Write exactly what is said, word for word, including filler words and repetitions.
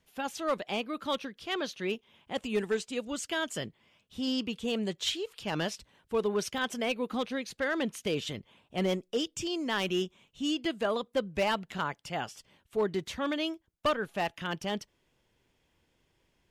professor of agriculture chemistry at the University of Wisconsin. He became the chief chemist for the Wisconsin Agriculture Experiment Station, and in eighteen ninety, he developed the Babcock test for determining butterfat content.